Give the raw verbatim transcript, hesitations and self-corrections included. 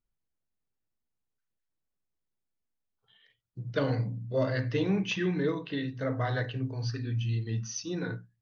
Então, ó, é, tem um tio meu que ele trabalha aqui no Conselho de Medicina.